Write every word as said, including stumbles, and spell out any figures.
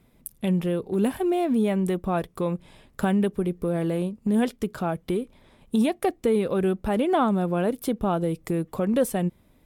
என்று உலகமே வியந்து பார்க்கும் கண்டுபிடிப்புகளை நிகழ்த்தி காட்டி இயக்கத்தை ஒரு பரிணாம வளர்ச்சி பாதைக்கு கொண்டு சென்